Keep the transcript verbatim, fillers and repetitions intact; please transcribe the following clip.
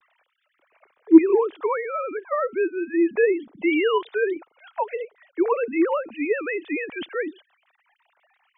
You know what's going on in the car business these days? D L city. Okay, you want a deal on G M A C interest rates?